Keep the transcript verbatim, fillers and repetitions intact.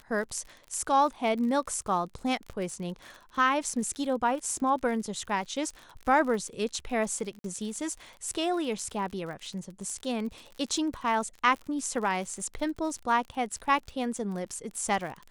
herpes, scald head, milk scald, plant poisoning, hives, mosquito bites, small burns or scratches, barber's itch, parasitic diseases, scaly or scabby eruptions of the skin, itching piles, acne, psoriasis, pimples, blackheads, cracked hands and lips, et cetera.